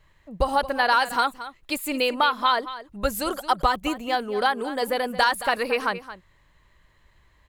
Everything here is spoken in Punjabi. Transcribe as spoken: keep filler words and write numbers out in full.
ਬਹੁਤ ਨਾਰਾਜ਼ ਹਾਂ ਕੀ ਸਿਨੇਮਾ ਹਾਲ ਬਜ਼ੁਰਗ ਆਬਾਦੀ ਦੀਆਂ ਲੋੜਾਂ ਨੂੰ ਨਜ਼ਰਅੰਦਾਜ਼ ਕਰ ਰਹੇ ਹਨ।